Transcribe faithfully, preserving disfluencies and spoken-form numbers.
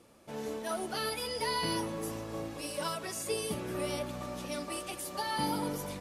Nobody knows we are a secret, can't be exposed.